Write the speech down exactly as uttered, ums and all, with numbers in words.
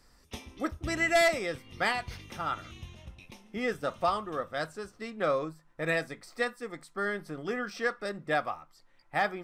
With me today is Matt Connor. He is the founder of S S D Knows and has extensive experience in leadership and DevOps, having